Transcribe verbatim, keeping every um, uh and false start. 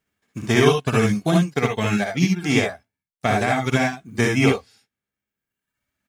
de otro encuentro con la Biblia, palabra de Dios.